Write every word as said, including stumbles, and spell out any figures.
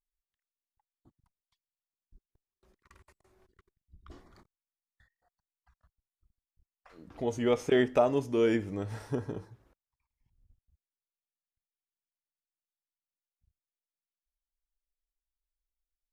Conseguiu acertar nos dois, né?